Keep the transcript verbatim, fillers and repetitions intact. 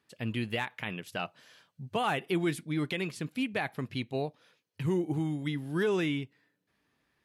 and do that kind of stuff. But it was we were getting some feedback from people who who we really